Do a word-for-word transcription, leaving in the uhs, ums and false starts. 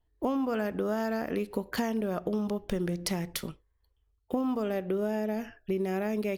Umbo la duara liko kando ya umbo pembe tatu. Umbo la duara lina rangi ya